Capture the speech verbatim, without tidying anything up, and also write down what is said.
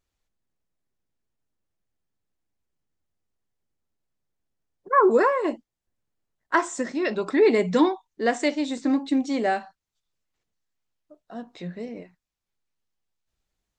Ah ouais! Ah, sérieux? Donc lui, il est dans la série justement que tu me dis là. Ah, purée.